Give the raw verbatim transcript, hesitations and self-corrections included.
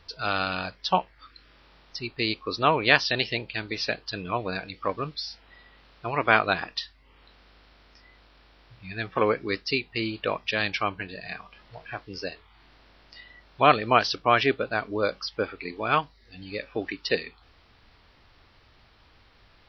uh, top. T P equals null. Yes, anything can be set to null without any problems. And what about that? You can then follow it with tp.j and try and print it out. What happens then? Well, it might surprise you, but that works perfectly well, and you get forty-two.